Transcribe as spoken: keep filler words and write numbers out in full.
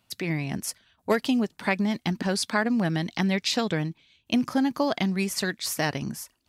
experience working with pregnant and postpartum women and their children in clinical and research settings.